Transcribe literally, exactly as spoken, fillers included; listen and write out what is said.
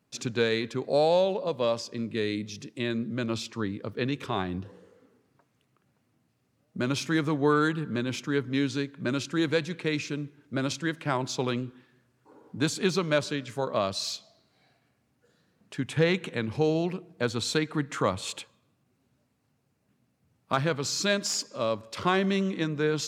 today to all of us engaged in ministry of any kind. Ministry of the Word, ministry of music, ministry of education, ministry of counseling. This is a message for us to take and hold as a sacred trust. I have a sense of timing in this